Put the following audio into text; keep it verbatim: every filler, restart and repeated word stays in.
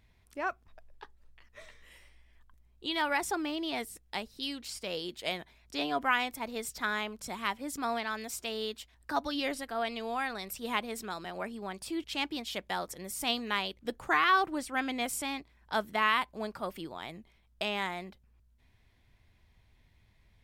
Yep. You know, WrestleMania is a huge stage, and Daniel Bryan's had his time to have his moment on the stage. A couple years ago in New Orleans, he had his moment where he won two championship belts in the same night. The crowd was reminiscent of that when Kofi won, and